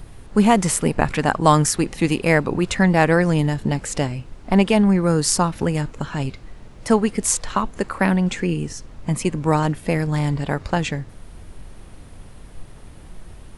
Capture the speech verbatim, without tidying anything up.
We had to sleep after that long sweep through the air, but we turned out early enough next day, and again we rose softly up the height, till we could top the crowning trees and see the broad fair land at our pleasure.